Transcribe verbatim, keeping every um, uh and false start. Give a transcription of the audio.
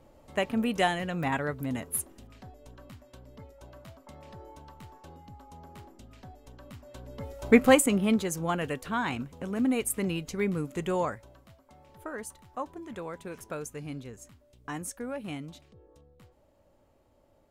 that can be done in a matter of minutes. Replacing hinges one at a time eliminates the need to remove the door. First, open the door to expose the hinges. Unscrew a hinge